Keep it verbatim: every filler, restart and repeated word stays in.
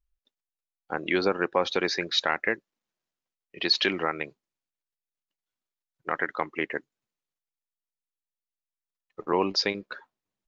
and user repository sync started. It is still running, not yet completed. Role sync,